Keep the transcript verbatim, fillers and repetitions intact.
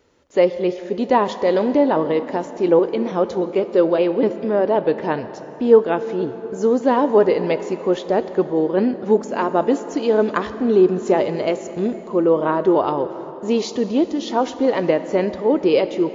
Hauptsächlich für die Darstellung der Laurel Castillo in How to Get Away with Murder bekannt. Biografie: Sousa wurde in Mexiko-Stadt geboren, wuchs aber bis zu ihrem achten Lebensjahr in Aspen, Colorado auf. Sie studierte Schauspiel an der Centro de Arte